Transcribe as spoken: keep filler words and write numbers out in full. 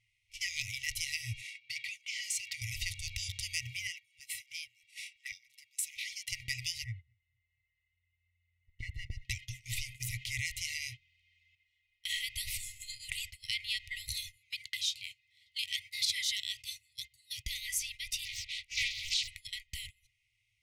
في عائلتها بكونها سترافق طاقما من الممثلين لعرض مسرحية بالمغرب. كتبت تقول في مذكراتها: هدفه أريد أن يبلغه من أجله، لأن شجاعته وقوة عزيمته لا يجب أن تروى.